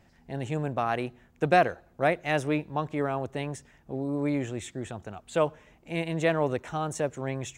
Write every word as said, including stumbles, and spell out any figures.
in the human body, the better, right? As we monkey around with things, we usually screw something up. So in, in general, the concept rings